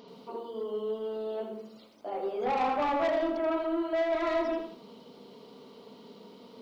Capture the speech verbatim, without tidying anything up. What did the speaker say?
فإذا قضيتم مناسك